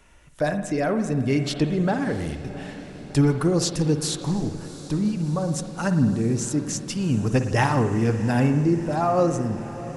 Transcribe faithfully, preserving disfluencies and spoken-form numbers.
Fancy, I was engaged to be married to a girl still at school, three months under sixteen, with a dowry of ninety thousand.